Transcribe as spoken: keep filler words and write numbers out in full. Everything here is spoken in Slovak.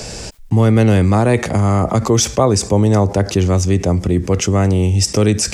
Moje meno je Marek a ako už Pali spomínal, taktiež vás vítam pri počúvaní historických